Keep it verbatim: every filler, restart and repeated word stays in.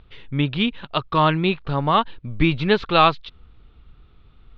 मिगी इकानमी थमां business class च